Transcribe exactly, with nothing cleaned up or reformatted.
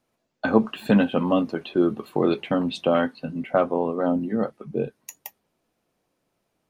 I hope to finish a month or two before the term starts and travel around Europe a bit.